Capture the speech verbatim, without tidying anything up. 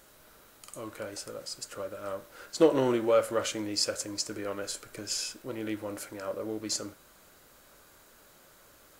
Okay, so let's just try that out. It's not normally worth rushing these settings, to be honest, because when you leave one thing out there will be some